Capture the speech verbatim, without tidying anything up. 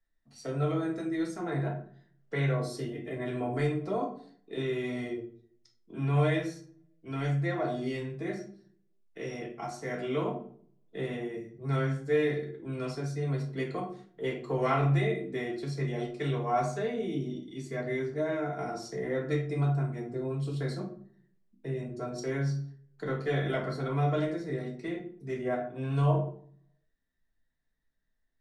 Quizás no lo había entendido de esa manera, pero sí, en el momento eh, no es, no es de valientes eh, hacerlo, eh, no es de, no sé si me explico, eh, cobarde, de hecho sería el que lo hace y, y se arriesga a ser víctima también de un suceso. Eh, entonces, creo que la persona más valiente sería el que diría no